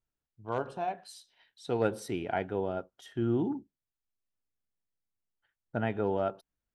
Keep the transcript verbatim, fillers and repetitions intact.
vertex. So let's see, I go up two, then I go up